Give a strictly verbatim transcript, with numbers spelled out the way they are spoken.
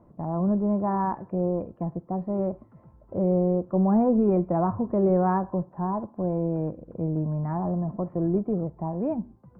Cada uno tiene que, que, que aceptarse eh, como es, y el trabajo que le va a costar pues eliminar a lo mejor celulitis o estar bien.